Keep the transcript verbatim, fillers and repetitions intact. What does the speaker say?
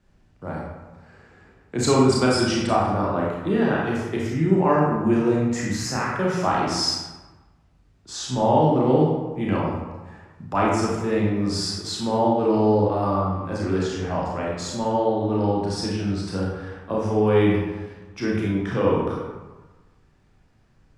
right? And so in this message, she talked about like, yeah, if, if you are willing to sacrifice small little, you know, bites of things, small little, um, as it relates to your health, right? Small little decisions to avoid drinking Coke,